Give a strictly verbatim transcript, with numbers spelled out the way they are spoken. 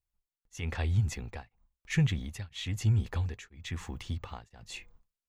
掀开窨井盖，顺着一架十几米高的垂直扶梯爬下去，